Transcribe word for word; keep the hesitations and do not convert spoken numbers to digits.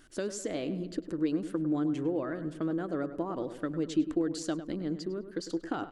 So saying, he took the ring from one drawer and from another a bottle from which he poured something into a crystal cup.